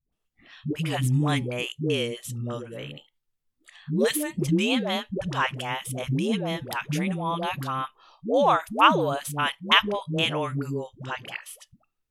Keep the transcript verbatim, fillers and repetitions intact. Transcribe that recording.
because Monday is motivating. Listen to B M M, the podcast, at b m m dot trina wall dot com or follow us on Apple and or Google Podcasts.